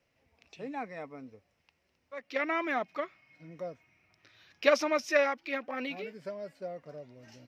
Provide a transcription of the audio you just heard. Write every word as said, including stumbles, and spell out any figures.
ठीक ना गया अपन तो। क्या नाम है आपका? शंकर। क्या समस्या है आपके यहाँ पानी की? पानी की समस्या खराब हो गई।